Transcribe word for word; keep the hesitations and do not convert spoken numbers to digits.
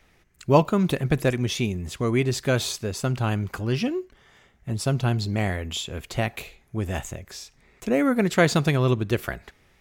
Welcome to Empathetic Machines, where we discuss the sometimes collision and sometimes marriage of tech with ethics. Today we're going to try something a little bit different.